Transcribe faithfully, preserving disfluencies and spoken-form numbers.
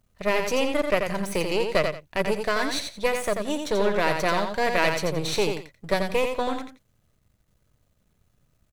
राजेंद्र प्रथम से लेकर अधिकांश या सभी चोल राजाओं का राज्याभिषेक गंगैकोंड